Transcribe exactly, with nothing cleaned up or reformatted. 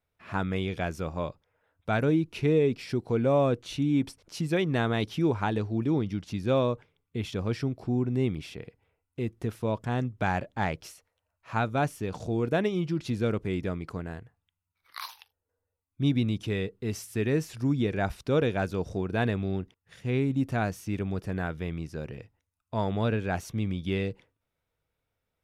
همه غذاها. برای کیک، شکلات، چیپس، چیزای نمکی و هله هوله و اینجور چیزا اشتهاشون کور نمیشه. اتفاقاً برعکس، هوس خوردن اینجور چیزا رو پیدا میکنن. میبینی که استرس روی رفتار غذا خوردنمون خیلی تأثیر متنوع میذاره. آمار رسمی میگه